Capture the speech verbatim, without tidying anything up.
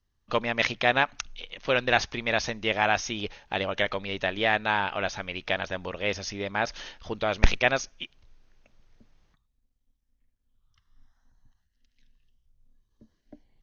comida mexicana eh, fueron de las primeras en llegar así, al igual que la comida italiana o las americanas de hamburguesas y demás, junto a las mexicanas. Y-